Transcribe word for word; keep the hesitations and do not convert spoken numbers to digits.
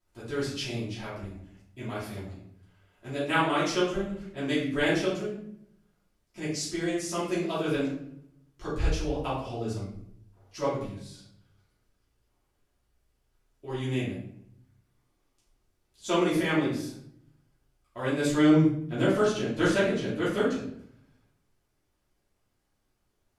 that there is a change happening in my family. And that now my children and maybe grandchildren can experience something other than perpetual alcoholism, drug abuse, or you name it. So many families are in this room, and they're first gen, they're second gen, they're third gen.